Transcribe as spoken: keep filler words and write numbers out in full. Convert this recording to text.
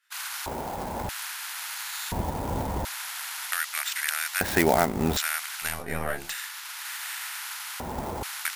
Very blustery over. Let's see what happens um, now at the other end.